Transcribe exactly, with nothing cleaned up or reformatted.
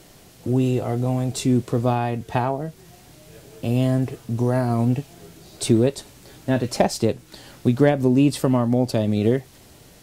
we are going to provide power and ground to it. Now to test it, we grab the leads from our multimeter